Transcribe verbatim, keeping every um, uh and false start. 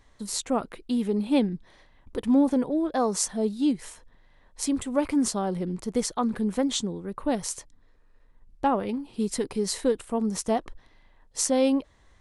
struck even him, but more than all else her youth seemed to reconcile him to this unconventional request. Bowing, he took his foot from the step, saying,